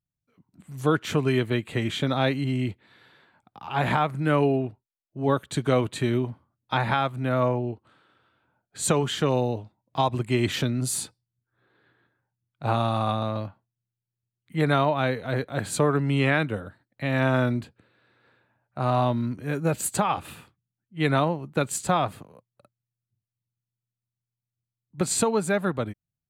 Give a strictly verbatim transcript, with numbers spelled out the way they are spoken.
virtually a vacation, that is, I have no work to go to. I have no social obligations. Uh, you know, I, I, I sort of meander, and um, that's tough. You know, that's tough. But so is everybody.